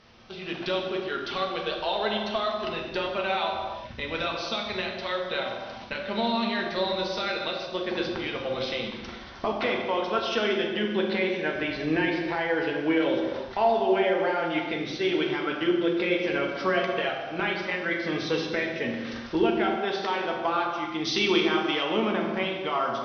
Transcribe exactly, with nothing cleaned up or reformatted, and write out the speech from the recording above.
You to dump with your tarp, with it already tarped, and then dump it out, and without sucking that tarp down. Now come along here and drill on this side, and let's look at this beautiful machine. Okay folks, let's show you the duplication of these nice tires and wheels. All the way around you can see we have a duplication of tread depth, nice Hendrickson suspension. Look up this side of the box, you can see we have the aluminum paint guards.